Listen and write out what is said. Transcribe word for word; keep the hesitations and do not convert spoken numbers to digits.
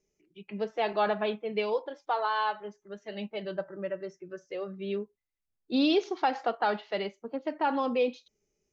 de que você agora vai entender outras palavras que você não entendeu da primeira vez que você ouviu. E isso faz total diferença, porque você está num ambiente